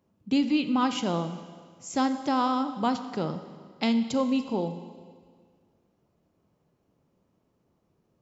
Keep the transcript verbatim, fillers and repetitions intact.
David Marshall, Santha Bhaskar, and Tommy Koh.